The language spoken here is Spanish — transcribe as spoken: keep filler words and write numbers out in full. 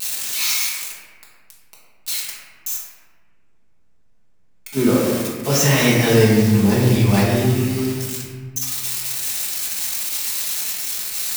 No, o sea, era de mi igual.